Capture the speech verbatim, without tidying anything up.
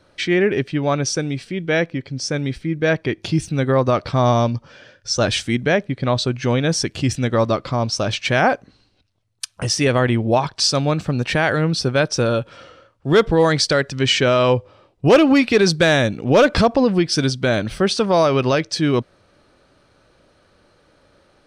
Appreciate it. If you want to send me feedback, you can send me feedback at keithandthegirl.com slash feedback. You can also join us at keithandthegirl.com slash chat. I see I've already walked someone from the chat room, so that's a rip-roaring start to the show. What a week it has been. What a couple of weeks it has been. First of all, I would like to